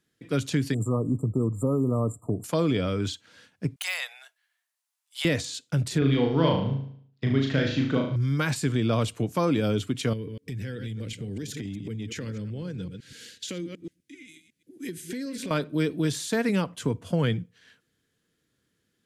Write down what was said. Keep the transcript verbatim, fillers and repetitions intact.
those two things right, you can build very large portfolios. Again, yes, until you're wrong, in which case you've got massively large portfolios, which are inherently much more risky when you try and unwind them. And so it feels like we're, we're setting up to a point